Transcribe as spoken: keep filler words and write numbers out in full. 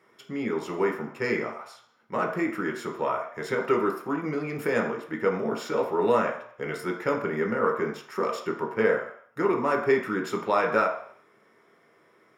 meals away from chaos. My Patriot Supply has helped over three million families become more self-reliant and is the company Americans trust to prepare. Go to my patriot supply dot com.